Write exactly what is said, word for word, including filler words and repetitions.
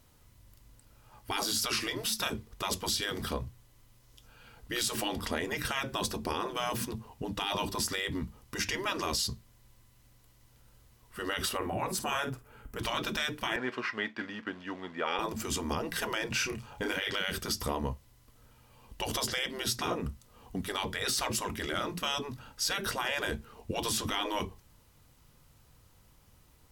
Was ist das Schlimmste, das passieren kann? Wieso von Kleinigkeiten aus der Bahn werfen und dadurch das Leben bestimmen lassen? Für Maxwell Maltz meint, bedeutet etwa eine verschmähte Liebe in jungen Jahren für so manche Menschen ein regelrechtes Drama. Doch das Leben ist lang und genau deshalb soll gelernt werden, sehr kleine oder sogar nur